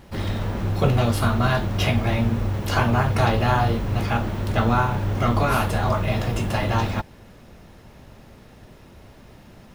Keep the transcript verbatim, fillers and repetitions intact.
คนเราสามารถแข็งแรงทางร่างกายได้นะครับแต่ว่าเราก็อาจจะอ่อนแอทางจิตใจได้ครับ